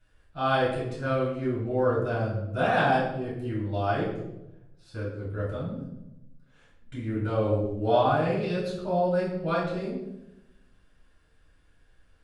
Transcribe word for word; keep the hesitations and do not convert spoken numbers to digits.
"I can tell you more than that, if you like," said the Griffin. "Do you know why it's called a whiting?"